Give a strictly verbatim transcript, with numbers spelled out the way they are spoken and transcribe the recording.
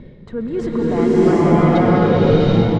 to a musical band.